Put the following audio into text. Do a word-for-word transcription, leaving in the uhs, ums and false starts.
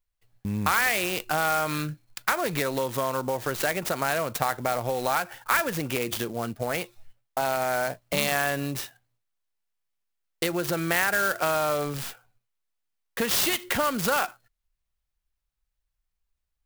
Mm. I, um, I'm going to get a little vulnerable for a second, something I don't talk about a whole lot. I was engaged at one point, uh, and it was a matter of, because shit comes up.